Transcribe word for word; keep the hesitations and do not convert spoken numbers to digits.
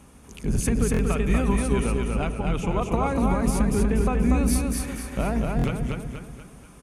Quer dizer, cento e oitenta dias, ou seja, já começou lá atrás, mais cento e oitenta dias, né?